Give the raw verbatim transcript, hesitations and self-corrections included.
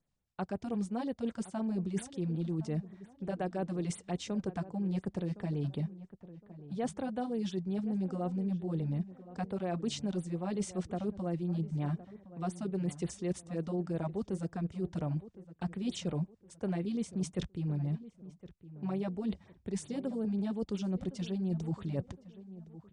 о котором знали только самые близкие мне люди, да догадывались о чем-то таком некоторые коллеги. Я страдала ежедневными головными болями, которые обычно развивались во второй половине дня, в особенности вследствие долгой работы за компьютером, а к вечеру становились нестерпимыми. Моя боль преследовала меня вот уже на протяжении двух лет.